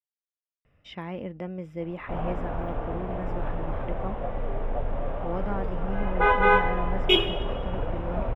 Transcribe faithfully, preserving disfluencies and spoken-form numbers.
شعائر دم الذبيحة هذا على قرون المذبح المحرقة، ووضع دهنه ويحمله على المذبح لتحترق بالنار.